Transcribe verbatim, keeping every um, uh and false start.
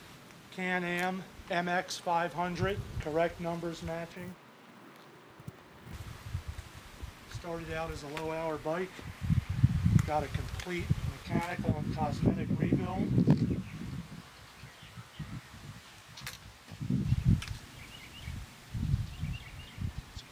Can-Am M X five hundred, correct numbers matching. Started out as a low-hour bike, got a complete mechanical and cosmetic rebuild.